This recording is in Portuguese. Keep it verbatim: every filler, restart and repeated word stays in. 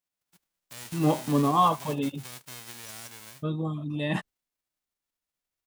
Mo Monopoly. Banco Imobiliário, né. Banco Imobiliário.